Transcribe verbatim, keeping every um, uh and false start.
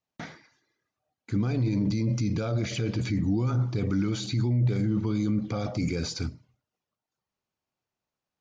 Gemeinhin dient die dargestellte Figur der Belustigung der übrigen Partygäste.